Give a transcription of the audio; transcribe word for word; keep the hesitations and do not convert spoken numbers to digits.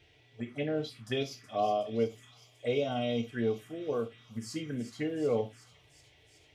The inner disk uh, with A I A three oh four, you can see the material